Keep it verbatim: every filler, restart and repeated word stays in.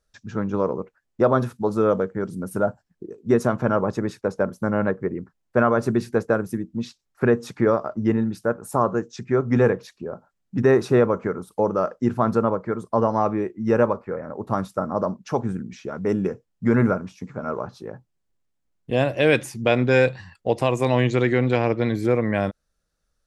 çıkmış oyuncular olur. Yabancı futbolculara bakıyoruz mesela. Geçen Fenerbahçe Beşiktaş derbisinden örnek vereyim. Fenerbahçe Beşiktaş derbisi bitmiş. Fred çıkıyor, yenilmişler. Sahada çıkıyor, gülerek çıkıyor. Bir de şeye bakıyoruz. Orada İrfan Can'a bakıyoruz. Adam abi yere bakıyor yani utançtan. Adam çok üzülmüş ya belli. Gönül vermiş çünkü Fenerbahçe'ye. Yani evet, ben de o tarzdan oyuncuları görünce harbiden üzülüyorum yani.